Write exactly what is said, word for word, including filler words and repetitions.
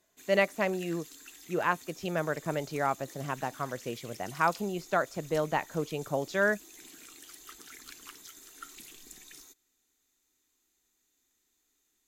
the next time you you ask a team member to come into your office and have that conversation with them? How can you start to build that coaching culture?